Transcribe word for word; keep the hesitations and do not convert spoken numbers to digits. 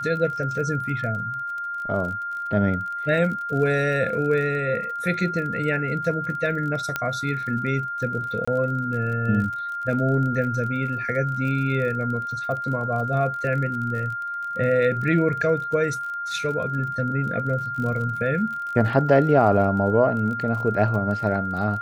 تقدر تلتزم فيه فعلا. اه تمام. فاهم. و... وفكرة إن يعني انت ممكن تعمل لنفسك عصير في البيت، برتقال، آه، مم. ليمون، جنزبيل، الحاجات دي لما بتتحط مع بعضها بتعمل آه، بري ورك اوت كويس تشربه قبل التمرين قبل ما تتمرن. فاهم. كان حد قال لي على موضوع ان ممكن اخد قهوة مثلا معاها